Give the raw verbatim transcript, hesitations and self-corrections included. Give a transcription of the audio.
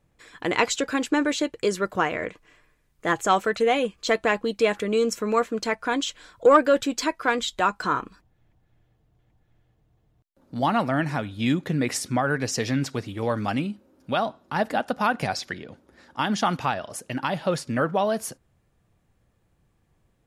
An Extra Crunch membership is required. That's all for today. Check back weekday afternoons for more from TechCrunch or go to tech crunch dot com. Want to learn how you can make smarter decisions with your money? Well, I've got the podcast for you. I'm Sean Piles, and I host NerdWallet's